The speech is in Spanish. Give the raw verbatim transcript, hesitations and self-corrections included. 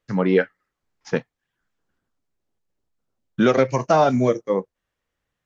Se moría. Sí. Lo reportaban muerto.